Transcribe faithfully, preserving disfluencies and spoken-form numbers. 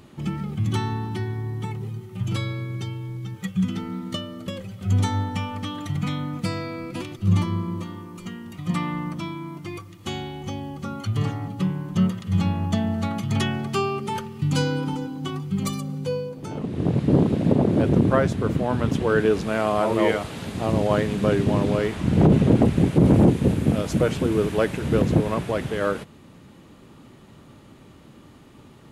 At the price performance where it is now, I don't oh, know. Yeah. I don't know why anybody would want to wait, uh, especially with electric bills going up like they are.